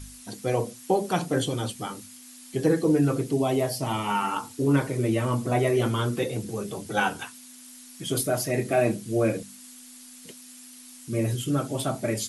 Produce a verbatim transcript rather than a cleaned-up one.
pero pocas personas van. Yo te recomiendo que tú vayas a una que le llaman Playa Diamante en Puerto Plata. Eso está cerca del puerto. Mira, eso es una cosa preciosa.